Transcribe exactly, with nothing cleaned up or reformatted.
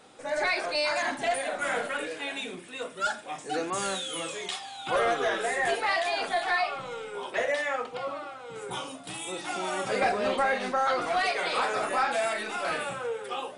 Try scan. I gotta test it, bro. Try can't even flip, bro. Is it mine? You wanna see? You got things, Trey? Lay down, bro. You got the new version, bro? I got the five hours yesterday.